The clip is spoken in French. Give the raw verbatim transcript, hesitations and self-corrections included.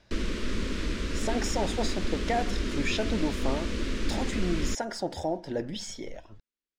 cinq cent soixante-quatre rue Château Dauphin, trente-huit mille cinq cent trente La Buissière